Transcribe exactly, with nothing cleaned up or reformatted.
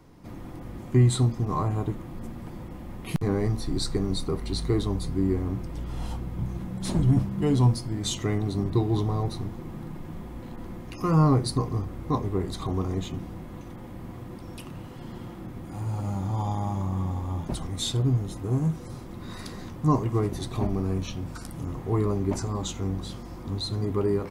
be something that I had a you know, into your skin and stuff. Just goes onto the um, excuse me, goes onto the strings and dulls them out. And, well, it's not the not the greatest combination. Uh, twenty-seven is there. Not the greatest combination. Uh, oil and guitar strings. As anybody else.